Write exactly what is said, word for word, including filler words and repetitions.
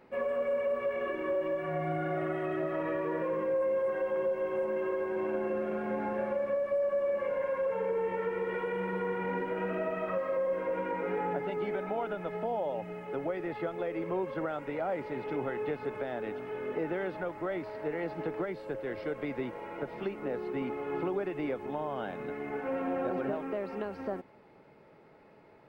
I think even more than the fall, the way this young lady moves around the ice is to her disadvantage. There is no grace. There isn't a grace that there should be, the, the fleetness, the fluidity of line that would help. There's no sense.